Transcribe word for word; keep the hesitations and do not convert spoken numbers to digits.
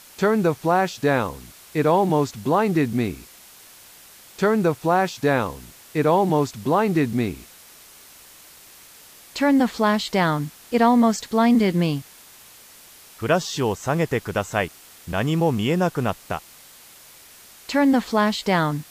Turn the flash down. It almost blinded me. Turn the flash down. It almost blinded me. Turn the flash down. It almost blinded me. フラッシュを下げてください。何も見えなくなった。Turn the flash down.